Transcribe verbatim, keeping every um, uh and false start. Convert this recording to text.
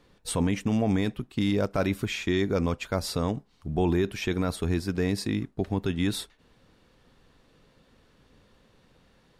somente no momento que a tarifa chega, a notificação, o boleto chega na sua residência e, por conta disso,